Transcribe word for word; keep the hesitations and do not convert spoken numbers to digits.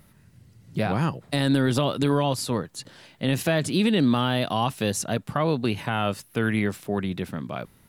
Yeah. Wow. And there was all there were all sorts. And in fact, even in my office, I probably have thirty or forty different Bibles.